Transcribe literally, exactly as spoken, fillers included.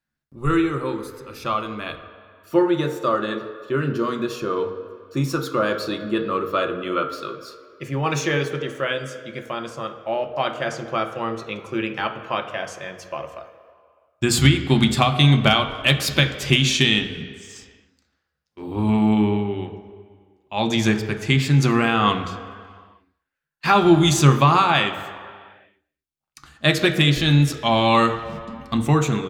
We're your hosts, Ashad and Matt. Before we get started, if you're enjoying this show, please subscribe so you can get notified of new episodes. If you want to share this with your friends, you can find us on all podcasting platforms, including Apple Podcasts and Spotify. This week, we'll be talking about expectations. Ooh, all these expectations around. How will we survive? Expectations are, unfortunately,